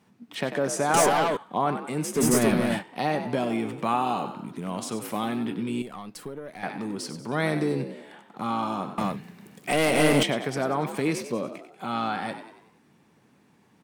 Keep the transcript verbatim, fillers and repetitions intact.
Check, Check us, us out, out on Instagram, Instagram at Belly of Bob. You can also find me on Twitter at Lewis of Brandon. Uh, um, and, and check us out on Facebook uh, at